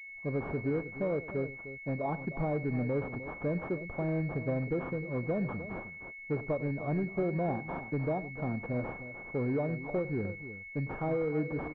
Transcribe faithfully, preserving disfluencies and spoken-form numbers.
of a severe character and occupied in the most extensive plans of ambition or vengeance, was but an unequal match in that contest for a young courtier entirely